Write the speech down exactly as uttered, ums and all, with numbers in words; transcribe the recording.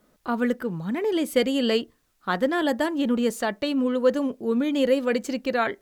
அவளுக்கு மனநிலை சரியில்லை, அதனால தான் என்னுடைய சட்டை முழுவதும் உமிழ்நீரை வடிச்சிருக்கிறாள்.